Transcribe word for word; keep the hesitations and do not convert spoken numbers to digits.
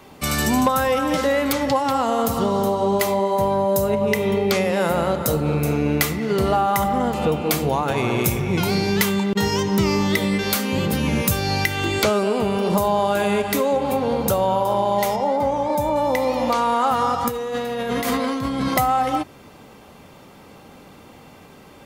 Mấy đêm qua rồi nghe từng lá rụng ngoài từng hồi chung đổ mà thêm tay.